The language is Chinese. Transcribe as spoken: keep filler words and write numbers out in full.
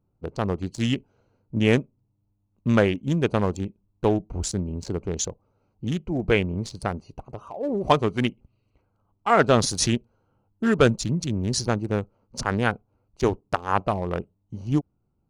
的战斗机之一，连美英的战斗机都不是宁式的对手，一度被宁式战机打得毫无还手之力。二战时期，日本仅仅宁式战机的产量就达到了一